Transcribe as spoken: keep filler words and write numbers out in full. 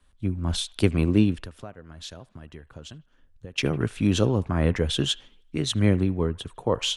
You must give me leave to flatter myself, my dear cousin, that your refusal of my addresses is merely words of course.